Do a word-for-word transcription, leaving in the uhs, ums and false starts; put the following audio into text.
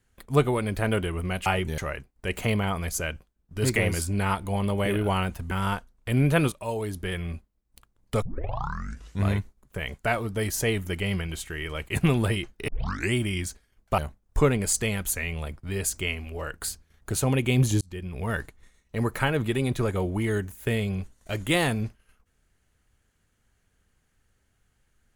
Look at what Nintendo did with Metroid. Yeah. Metroid. They came out and they said, this because, game is not going the way yeah. we want it to be. Not. And Nintendo's always been the mm-hmm. like thing. That was they saved the game industry like in the late eighties by yeah. putting a stamp saying like this game works. Because so many games just didn't work. And we're kind of getting into like a weird thing again.